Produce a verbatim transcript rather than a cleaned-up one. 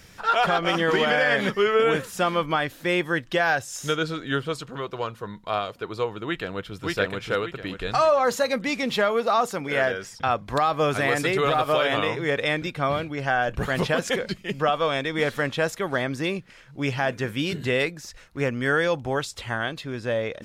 coming your Leave way it in. Leave it with in. some of my favorite guests. No, this was you're supposed to promote the one from uh, that was over the weekend, which was the weekend, second show at the Beacon. Oh, our second Beacon show was awesome. We there had uh, Bravo's I Andy, Bravo Andy. Home. We had Andy Cohen. We had Bravo Francesca, Andy. Bravo Andy. We had Francesca Ramsey. We had David Diggs. We had Muriel Borst Tarrant, who is a